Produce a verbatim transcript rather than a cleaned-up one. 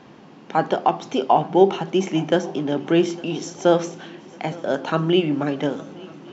but the honesty of both parties leaders in the brace each serves as a timely reminder